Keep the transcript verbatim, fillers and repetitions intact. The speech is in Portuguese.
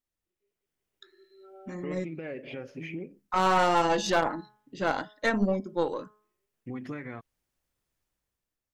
Né, mas- Breaking Bad, já assistiu? Ah, já, já. É muito boa. Muito legal.